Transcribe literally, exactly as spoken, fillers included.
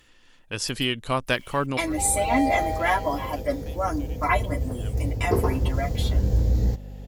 as if he had caught that cardinal. And the sand and the gravel had been flung violently in every direction.